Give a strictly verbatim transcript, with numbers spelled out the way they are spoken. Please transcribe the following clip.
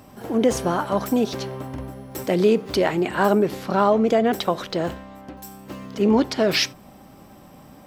Und es war auch nicht. Da lebte eine arme Frau mit einer Tochter. Die Mutter